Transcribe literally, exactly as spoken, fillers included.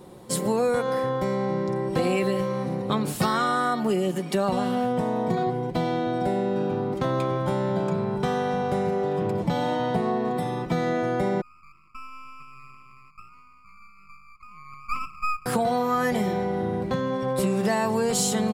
Work, baby, I'm fine with the dark. Coin to that wishing